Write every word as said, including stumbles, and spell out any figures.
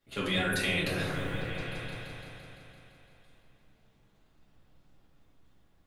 You'll be entertained.